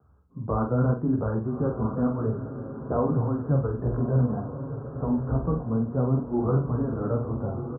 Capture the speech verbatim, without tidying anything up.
बाजारातील बायजूच्या तोट्यामुळे टाउन हॉलच्या बैठकीदरम्यान संस्थापक मंचावर उघडपणे रडत होता.